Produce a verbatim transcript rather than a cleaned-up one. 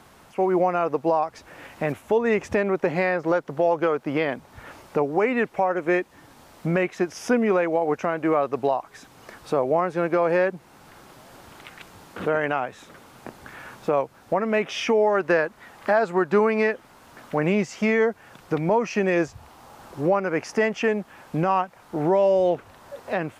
That's what we want out of the blocks. And fully extend with the hands, let the ball go at the end. The weighted part of it makes it simulate what we're trying to do out of the blocks. So Warren's going to go ahead. Very nice. So want to make sure that as we're doing it, when he's here, the motion is one of extension, not roll and